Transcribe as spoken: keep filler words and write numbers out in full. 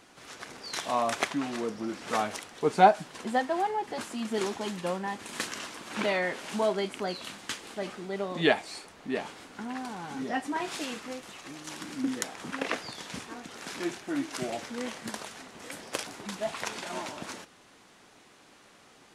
uh, fuel when it's dry. What's that? Is that the one with the seeds that look like donuts? They're, well, it's like, like little... Yes, yeah. Ah, yeah. That's my favorite tree. Yeah. It's pretty cool. Yeah.